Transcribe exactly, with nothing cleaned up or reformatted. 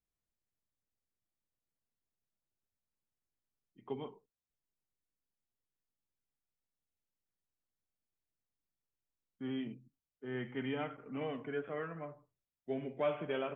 ¿Y cómo, sí, eh, quería, no, quería saber nomás cómo, cuál sería la